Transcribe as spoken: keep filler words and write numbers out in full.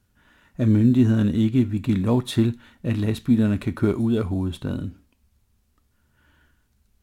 at myndighederne ikke vil give lov til, at lastbilerne kan køre ud af hovedstaden.